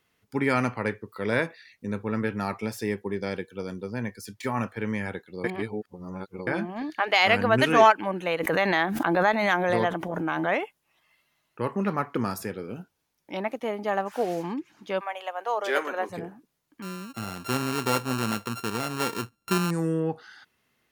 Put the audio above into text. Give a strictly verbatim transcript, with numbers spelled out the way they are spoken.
இப்படியான படைப்புகளை இந்த புலம்பெயர் நாட்டுல செய்யக்கூடியதா இருக்கிறதுன்றது எனக்கு சிட்டியான பெருமையா இருக்கிறது. அந்த அரங்கு வந்து டார்ட்முண்ட்ல இருக்குது என்ன, அங்கதான் நாங்கள் எல்லாரும் போறாங்க. டார்ட்முண்ட்ல மட்டுமா செய்யறது? எனக்கு தெரிஞ்ச அளவுக்கு ஓம் ஜெர்மனில வந்து ஒரு இடத்துல தான் செய்யறது. ஜெர்மனில டார்ட்முண்ட்ல மட்டும் செய்யறது. அங்க எத்தனையோ